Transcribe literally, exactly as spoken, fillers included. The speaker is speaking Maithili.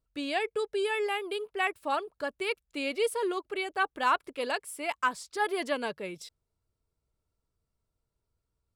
Peer to peer landing platform कतेक तेजीसँ लोकप्रियता प्राप्त कयलक से आश्चर्यजनक अछि।